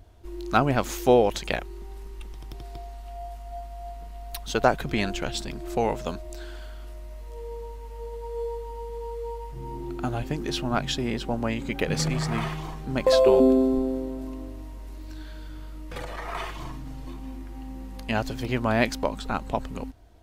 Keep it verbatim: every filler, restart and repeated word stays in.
Now we have four to get. So that could be interesting. Four of them. And I think this one actually is one where you could get this easily mixed up. You have to forgive my Xbox app popping up.